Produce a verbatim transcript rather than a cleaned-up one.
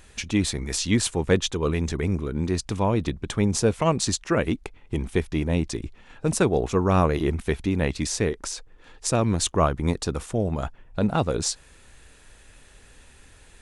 Introducing this useful vegetable into England is divided between Sir Francis Drake in fifteen eighty and Sir Walter Raleigh in fifteen eighty-six, some ascribing it to the former and others